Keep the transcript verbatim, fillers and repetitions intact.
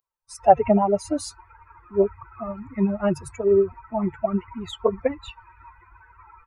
static analysis with um, you know ancestral point one D sword bench.